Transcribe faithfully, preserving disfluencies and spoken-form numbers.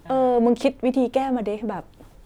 เออมึงคิดวิธีแก้มาดิแบบ